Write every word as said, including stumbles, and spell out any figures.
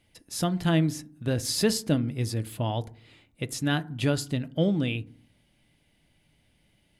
Sometimes the system is at fault. It's not just and only